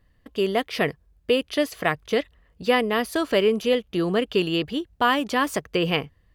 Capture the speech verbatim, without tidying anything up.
के लक्षण पेट्रस फ्रैक्चर या नासॉफ़ेरिन्जियल ट्यूमर के लिए भी पाए जा सकते हैं।